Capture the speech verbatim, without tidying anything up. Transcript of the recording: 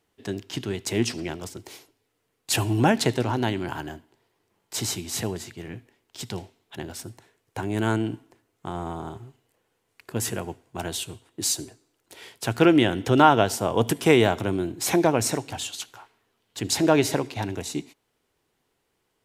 기도에 제일 중요한 것은 정말 제대로 하나님을 아는 지식이 세워지기를 기도하는 것은 당연한 어, 것이라고 말할 수 있습니다. 자, 그러면 더 나아가서 어떻게 해야 그러면 생각을 새롭게 할 수 있을까? 지금 생각이 새롭게 하는 것이